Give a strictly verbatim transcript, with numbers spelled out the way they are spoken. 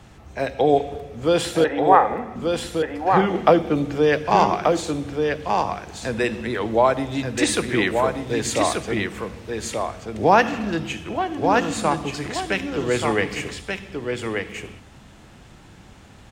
Uh, or verse thirty-one, verse thirty-one, who opened their eyes? Opened their eyes, and then you know, why did he and disappear? Then, why did he disappear and, from their sight? And why didn't the why did why the disciples the, expect the resurrection? Expect the resurrection.